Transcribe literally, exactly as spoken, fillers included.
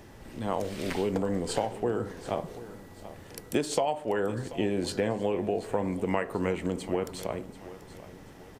Now we'll go ahead and bring the software up. This software is downloadable from the Micromeasurements website.